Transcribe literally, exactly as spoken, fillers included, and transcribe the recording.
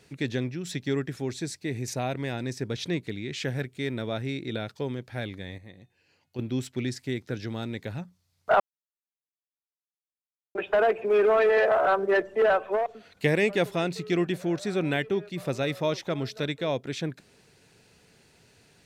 उनके जंगजू security forces के हिसार में आने से बचने के लिए शहर के नवाही इलाकों में फैल गए हैं। कुंदूज पुलिस के एक तर्जुमान ने कहा, कह रहे हैं कि अफगान सिक्योरिटी फोर्सेस और नेटो की फ़ज़ाई फ़ौज का मुश्तरका ऑपरेशन